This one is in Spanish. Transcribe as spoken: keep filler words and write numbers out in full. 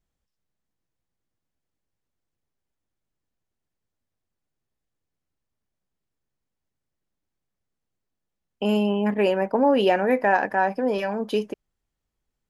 Eh, reírme como villano que cada, cada vez que me digan un chiste.